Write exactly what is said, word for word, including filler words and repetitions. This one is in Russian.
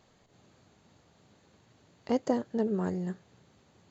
это нормально